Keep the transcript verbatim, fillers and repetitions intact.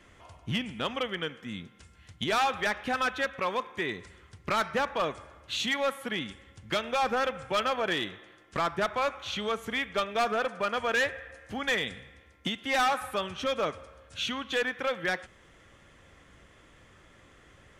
ही नम्र विनंती या व्याख्यानाचे प्रवक्ते प्राध्यापक शिवश्री गंगाधर बनवरे, प्राध्यापक शिवश्री गंगाधर बनवरे पुणे। इतिहास संशोधक शिवचरित्र व्याख्या